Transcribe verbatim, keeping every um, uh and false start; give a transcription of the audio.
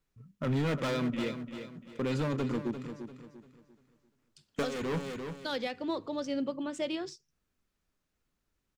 A mí me pagan bien, por eso no te preocupes. O sea, Pero, no, ya como, como siendo un poco más serios,